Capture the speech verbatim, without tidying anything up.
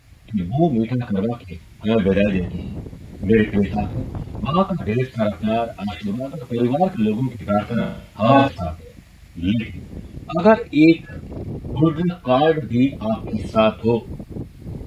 Bu müteakına bak ki, buna bedel देती है। मेरे प्रिय साथियों, माँ का ढेर सारा प्यार, आशीर्वाद और परिवार के लोगों की प्रार्थना हमारे साथ है। लेकिन अगर एक गोल्डन कार्ड भी आपके साथ हो